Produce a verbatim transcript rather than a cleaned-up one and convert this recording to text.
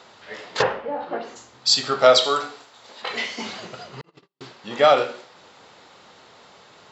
Yeah, of course. Secret password? You got it.